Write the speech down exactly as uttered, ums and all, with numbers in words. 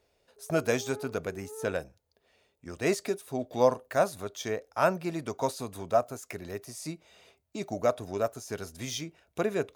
с надеждата да бъде изцелен. Юдейският фолклор казва, че ангели докосват водата с крилете си и когато водата се раздвижи, първият,